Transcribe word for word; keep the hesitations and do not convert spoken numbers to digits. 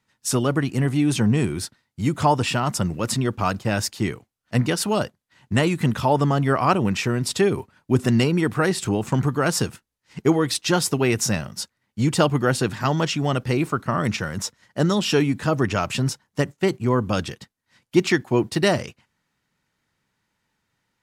Celebrity interviews or news, you call the shots on what's in your podcast queue. And guess what? Now you can call them on your auto insurance too with the Name Your Price tool from Progressive. It works just the way it sounds. You tell Progressive how much you want to pay for car insurance, and they'll show you coverage options that fit your budget. Get your quote today.